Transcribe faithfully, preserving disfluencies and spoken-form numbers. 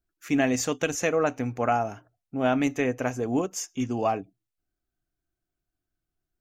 Finalizó tercero la temporada, nuevamente detrás de Woods y Duval.